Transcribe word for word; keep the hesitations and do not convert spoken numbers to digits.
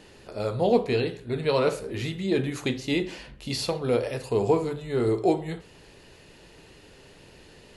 Euh, Montreperry, le numéro neuf, J B du Fruitier, qui semble être revenu euh, au mieux.